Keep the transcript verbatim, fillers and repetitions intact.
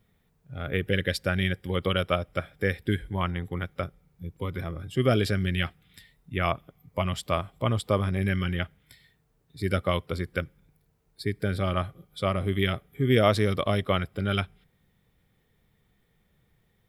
Ää, ei pelkästään niin, että voi todeta, että tehty, vaan niin kuin, että nyt voi tehdä vähän syvällisemmin ja, ja panostaa, panostaa vähän enemmän ja sitä kautta sitten, sitten saada, saada hyviä, hyviä asioita aikaan, että näillä